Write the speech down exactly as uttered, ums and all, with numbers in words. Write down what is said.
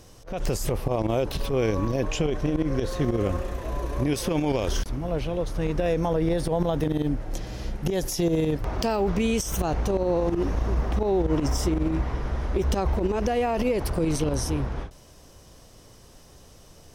Katastrofalno, eto to je, ne, čovjek nije nigdje siguran, ni u svom ulazu. Malo žalostno i daje malo jezu omladini, djeci. Ta ubistva, to po ulici i tako, mada ja rijetko izlazim.